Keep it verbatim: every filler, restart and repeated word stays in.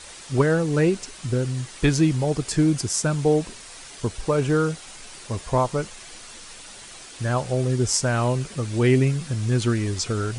Where late, then busy multitudes assembled for pleasure or profit. Now only the sound of wailing and misery is heard.